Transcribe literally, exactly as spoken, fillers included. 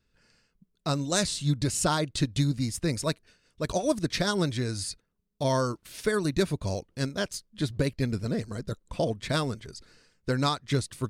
unless you decide to do these things. Like, like all of the challenges are fairly difficult, and that's just baked into the name, right? They're called challenges. They're not just for